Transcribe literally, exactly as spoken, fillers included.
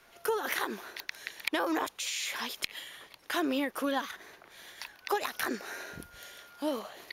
Kula, come. No, not shite. Come here, Kula. Kula, come. Oh.